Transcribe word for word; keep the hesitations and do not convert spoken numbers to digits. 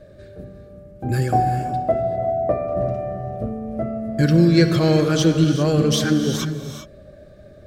نیامد. به روی کاغذ و دیوار و سنگ و خم